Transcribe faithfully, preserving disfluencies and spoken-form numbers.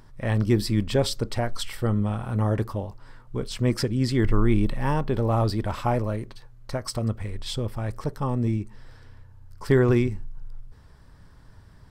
and gives you just the text from uh, an article, which makes it easier to read, and it allows you to highlight text on the page. So if I click on the Clearly